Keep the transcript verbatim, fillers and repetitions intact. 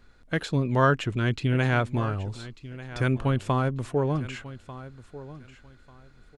Excellent march of nineteen and a half miles. ten point five before lunch.